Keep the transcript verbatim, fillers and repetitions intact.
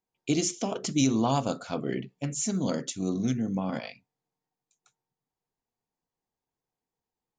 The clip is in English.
It is thought to be lava-covered and similar to a lunar mare.